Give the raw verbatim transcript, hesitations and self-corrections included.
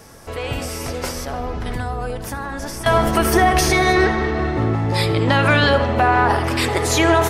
Faces open, all your times of self-reflection. You never look back, that you don't